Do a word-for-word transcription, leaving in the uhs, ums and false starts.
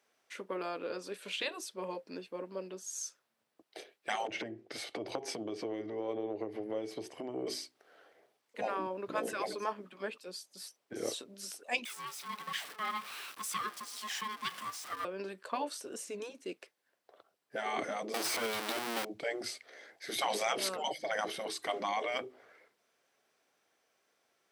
Schokolade. Also ich verstehe das überhaupt nicht, warum man das... Ja, und ich denke, das wird dann trotzdem besser, weil du auch noch einfach weißt, was drin ist. Genau, und du kannst ja auch so machen, wie du möchtest. Das, ja. das, das ist eigentlich so, wie du Schokolade, dass sie etwas so schön dick ist. Aber wenn du sie kaufst, ist sie nie dick. Ja, ja, das ist äh, dünn und denkst, es gibt auch selbst ja. gemacht, da gab es ja auch Skandale.